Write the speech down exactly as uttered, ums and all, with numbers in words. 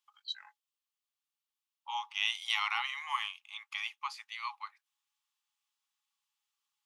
Atención. Ok, y ahora mismo, ¿en, en qué dispositivo pues